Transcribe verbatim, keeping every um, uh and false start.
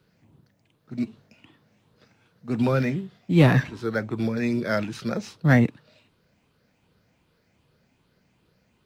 Good, good morning. Yeah. So that good morning, uh, listeners. Right.